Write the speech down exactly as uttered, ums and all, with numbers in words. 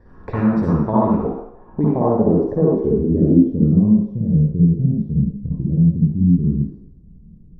Captain Bible. We find that its culture engaged a large share of the attention of the ancient Hebrews.